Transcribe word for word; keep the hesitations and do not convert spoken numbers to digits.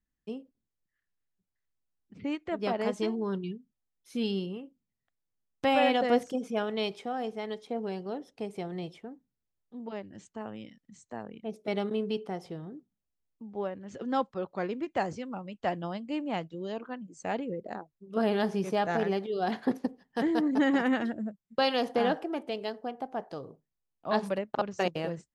¿sí? ¿Sí te Ya casi en parece? junio. Sí, Pero pero pues entonces, que sea un hecho, esa noche de juegos, que sea un hecho. bueno, está bien, está bien. Espero mi invitación. Bueno, es- no, pero ¿cuál invitación, mamita? No venga y me ayude a organizar y verá. Bueno, así ¿Qué sea para irle a tal? ayudar. Bueno, espero Ah, que me tengan en cuenta para todo. Hasta hombre, por para supuesto.